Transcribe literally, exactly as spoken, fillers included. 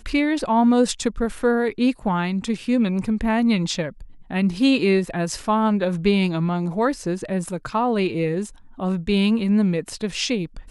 appears almost to prefer equine to human companionship, and he is as fond of being among horses as the collie is of being in the midst of sheep.